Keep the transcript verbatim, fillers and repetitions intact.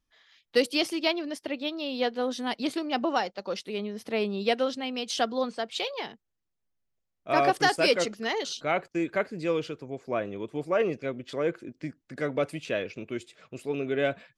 То есть, если я не в настроении, я должна... Если у меня бывает такое, что я не в настроении, я должна иметь шаблон сообщения? Как а, автоответчик, как, знаешь? Как ты, как ты делаешь это в офлайне? Вот в офлайне ты как бы человек, ты, ты как бы отвечаешь. Ну, то есть, условно говоря,